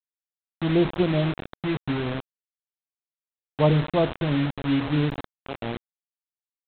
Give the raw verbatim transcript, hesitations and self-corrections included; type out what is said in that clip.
to listen and to hear what instructions we give